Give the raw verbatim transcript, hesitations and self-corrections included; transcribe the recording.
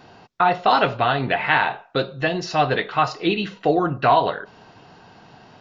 I thought of buying the hat, but then saw that it cost eighty-four dollars.